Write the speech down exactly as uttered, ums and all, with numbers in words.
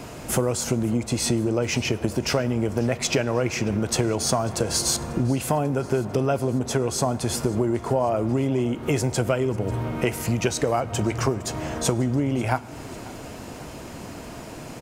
for us from the U T C relationship is the training of the next generation of material scientists. We find that the, the level of material scientists that we require really isn't available if you just go out to recruit. So we really have